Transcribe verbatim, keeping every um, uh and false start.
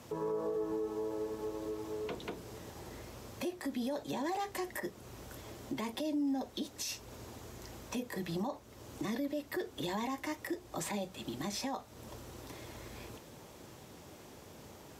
手首を柔らかく、打鍵の位置、手首もなるべく柔らかく押さえてみましょう。